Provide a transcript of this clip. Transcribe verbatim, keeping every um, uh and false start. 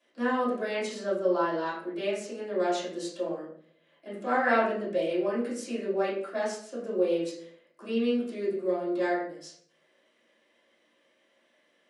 Now the branches of the lilac were dancing in the rush of the storm, and far out in the bay one could see the white crests of the waves gleaming through the growing darkness.